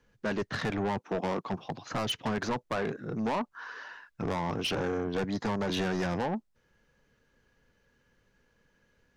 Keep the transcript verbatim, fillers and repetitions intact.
d'aller très loin pour euh, comprendre ça. Je prends l'exemple, euh, moi, bon, j'habitais en Algérie avant.